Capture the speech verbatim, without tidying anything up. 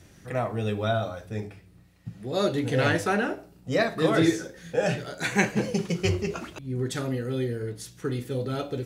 Working out really well, I think. Whoa, dude, can yeah. I sign up? Yeah, of course. You, you were telling me earlier it's pretty filled up, but if